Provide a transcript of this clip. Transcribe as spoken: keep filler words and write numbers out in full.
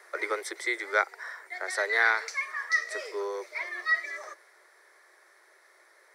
dikonsumsi juga rasanya cukup